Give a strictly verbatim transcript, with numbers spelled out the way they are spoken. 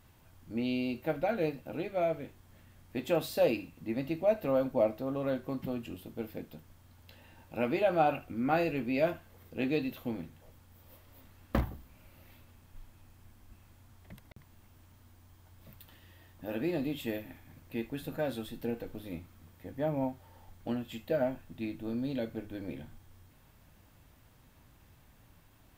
mi caudale arriva perciò sei di ventiquattro è un quarto, allora il conto è giusto, perfetto. Ravina Amar mai revia revia di Tchumin. Ravina dice che in questo caso si tratta così, che abbiamo una città di duemila per duemila.